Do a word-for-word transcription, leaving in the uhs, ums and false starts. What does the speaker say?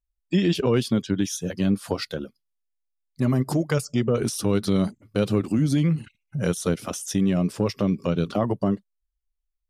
die ich euch natürlich sehr gern vorstelle. Ja, mein Co-Gastgeber ist heute Berthold Rüsing. Er ist seit fast zehn Jahren Vorstand bei der Targobank